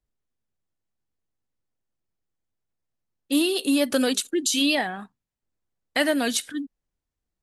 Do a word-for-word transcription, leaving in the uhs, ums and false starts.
E, e é da noite pro dia. É da noite pro dia.